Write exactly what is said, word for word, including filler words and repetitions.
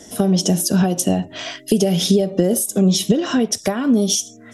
Ich freue mich, dass du heute wieder hier bist und ich will heute gar nicht